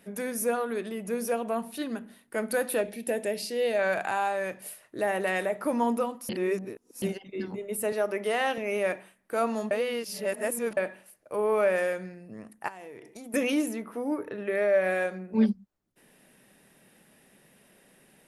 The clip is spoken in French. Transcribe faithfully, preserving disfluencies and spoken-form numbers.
deux heures, le- les deux heures d'un film, comme toi, tu as pu t'attacher euh, à euh, la, la, la commandante de, de- des, des Exactement. messagères de guerre et euh, comme on peut s'attache euh, au, euh, à euh, Idriss, du coup, le, euh, Oui.